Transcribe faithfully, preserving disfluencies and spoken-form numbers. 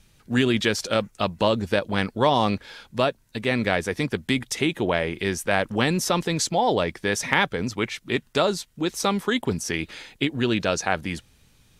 really just a, a bug that went wrong. But again, guys, I think the big takeaway is that when something small like this happens, which it does with some frequency, it really does have these